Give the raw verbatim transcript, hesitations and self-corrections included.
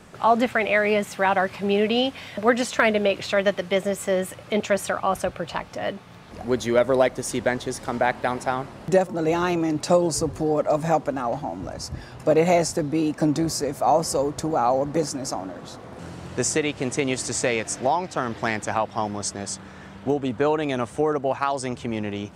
all different areas throughout our community. We're just trying to make sure that the businesses' interests are also protected. Would you ever like to see benches come back downtown? Definitely, I'm in total support of helping our homeless, but it has to be conducive also to our business owners. The city continues to say its long-term plan to help homelessness will be building an affordable housing community